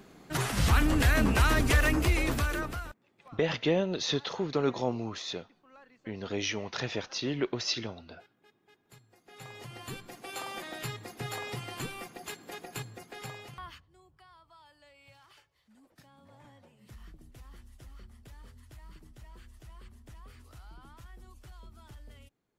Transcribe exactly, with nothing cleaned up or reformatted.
Bergen se trouve dans le Grand Mousse, une région très fertile au Seeland.